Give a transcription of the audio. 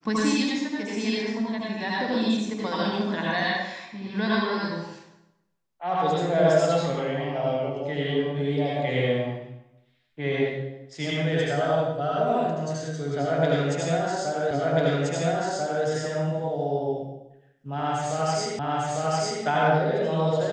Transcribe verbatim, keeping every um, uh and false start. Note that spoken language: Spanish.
Pues sí, yo pienso que sí, eres un buen candidato y sí te podemos contratar eh, luego, luego. Ah, pues mira, está súper bien. La verdad que yo veía que, que siempre estaba ocupado, entonces pues ahora que lo mencionas, sabes, ahora que lo mencionas, tal vez sea un poco más fácil, más fácil, tal vez, no lo sé.